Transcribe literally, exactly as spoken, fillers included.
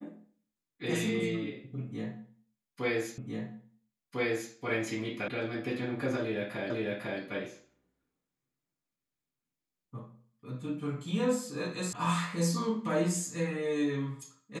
Casi imposible, Eh, Turquía, pues Turquía. pues por encimita. Realmente yo nunca salí de acá, salí de acá del país. Tu- Turquía es, es, ah, es un país, eh,